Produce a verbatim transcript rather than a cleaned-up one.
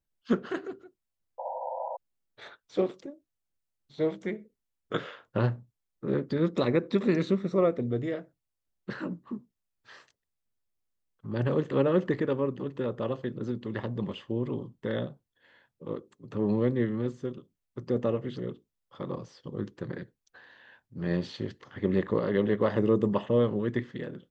شفتي؟ شفتي؟ ها؟ تطلع جت، شوفي شوفي سرعة البديهة. ما انا قلت ما انا قلت كده برضه، قلت هتعرفي لازم تقولي حد مشهور وبتاع. طب مغني بيمثل، قلت ما تعرفيش غير. خلاص فقلت تمام. ماشي، هجيب لك هجيب لك واحد رد البحراوي موتك فيه يعني.